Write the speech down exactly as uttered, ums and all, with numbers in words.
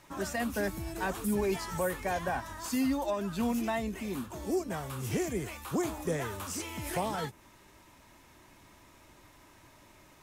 Presenter at U H Barkada. See you on June nineteenth. Unang Hirit, weekdays, five